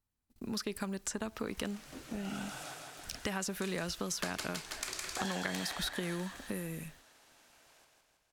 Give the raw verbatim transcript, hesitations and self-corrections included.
måske komme lidt tættere på igen. Øh, det har selvfølgelig også været svært at, at nogle gange at skulle skrive øh,